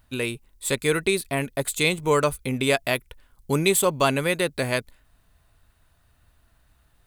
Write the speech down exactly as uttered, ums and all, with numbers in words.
ਲਈ securities and exchange board of India act ਉੱਨੀ ਸੌ ਬੱਨਵੇਂ ਦੇ ਤਹਿਤ